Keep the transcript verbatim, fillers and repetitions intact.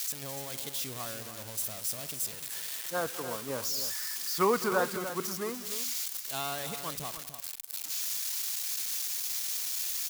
and he'll like hit you harder than the whole stuff. So I can see it. That's the one. Yes. So to that dude, what's his name? Uh, Hitmontop.